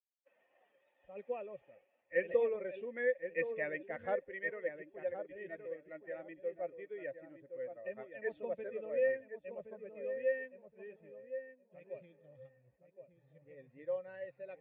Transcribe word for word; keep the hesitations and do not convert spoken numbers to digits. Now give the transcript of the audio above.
Tal cual, Óscar. Esto lo resume, es que al encajar primero el equipo ya condiciona todo el planteamiento del partido y así no se puede trabajar. Hemos, hemos competido bien, hemos competido bien, hemos competido bien, hay que seguir trabajando. El Girona es el